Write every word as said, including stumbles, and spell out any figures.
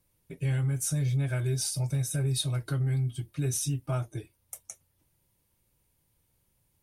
et un médecin généraliste sont installés sur la commune du Plessis-Pâté.